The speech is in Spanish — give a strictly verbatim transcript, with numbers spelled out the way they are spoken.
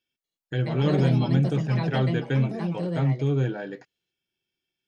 El valor del momento central depende, por tanto, de la elección.